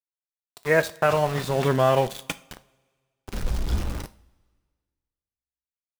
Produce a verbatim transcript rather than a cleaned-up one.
gas pedal on these older models.